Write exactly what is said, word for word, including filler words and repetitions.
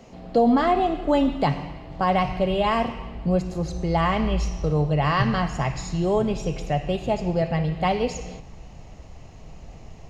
Tomar en cuenta para crear nuestros planes, programas, acciones, estrategias gubernamentales